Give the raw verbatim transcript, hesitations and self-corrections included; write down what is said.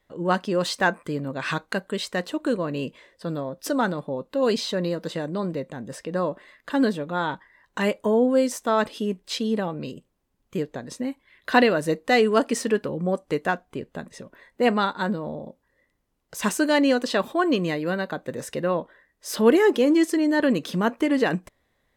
浮気をしたっていうのが発覚した直後に、その妻の方と一緒に私は飲んでたんですけど、彼女が I always thought he'd cheat on me って言ったんですね。彼は絶対浮気すると思ってたって言ったんですよ。で、まあ、あの、さすがに私は本人には言わなかったですけど、そりゃ現実になるに決まってるじゃん。